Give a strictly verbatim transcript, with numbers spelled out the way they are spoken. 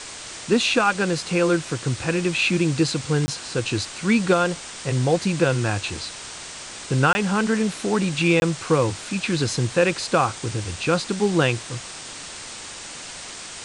This shotgun is tailored for competitive shooting disciplines such as three-gun and multi-gun matches. The nine forty G M Pro features a synthetic stock with an adjustable length of